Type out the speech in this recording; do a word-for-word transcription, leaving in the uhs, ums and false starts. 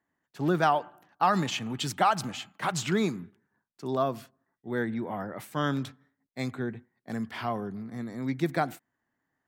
to live out our mission, which is God's mission, God's dream, to love where you are, affirmed, anchored, and empowered. And, and we give God